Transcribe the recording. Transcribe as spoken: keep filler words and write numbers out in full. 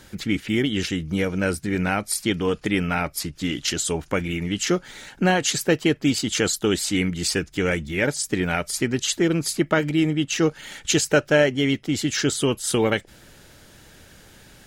В эфир ежедневно с двенадцати до тринадцати часов по Гринвичу на частоте тысяча сто семьдесят килогерц, с тринадцати до четырнадцати по Гринвичу, частота девять тысяч шестьсот сорок.